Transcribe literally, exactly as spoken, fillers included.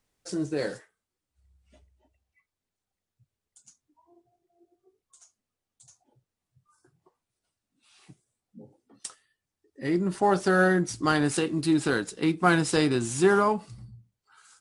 lessons there. Eight and four thirds minus eight and two thirds. Eight minus eight is zero.